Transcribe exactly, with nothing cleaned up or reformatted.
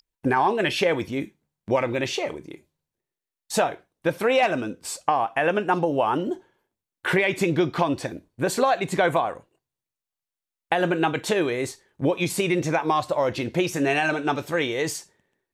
Now I'm going to share with you what I'm going to share with you. So the three elements are element number one, creating good content that's likely to go viral. Element number two is what you seed into that master origin piece. And then element number three is